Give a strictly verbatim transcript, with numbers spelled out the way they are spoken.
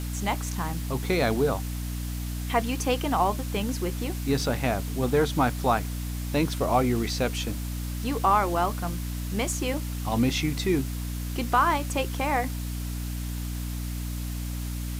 It's next time. Okay, I will. Have you taken all the things with you? Yes, I have. Well, there's my flight. Thanks for all your reception. You are welcome. Miss you. I'll miss you too. Goodbye. Take care.